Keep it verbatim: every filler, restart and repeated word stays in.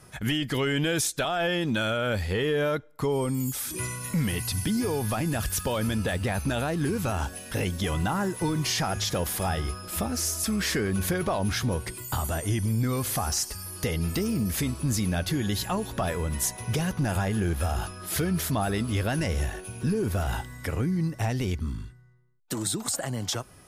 Wie grün ist deine Herkunft? Mit Bio-Weihnachtsbäumen der Gärtnerei Löwer. Regional und schadstofffrei. Fast zu schön für Baumschmuck. Aber eben nur fast. Denn den finden Sie natürlich auch bei uns. Gärtnerei Löwer. Fünfmal in Ihrer Nähe. Löwer. Grün erleben. Du suchst einen Job?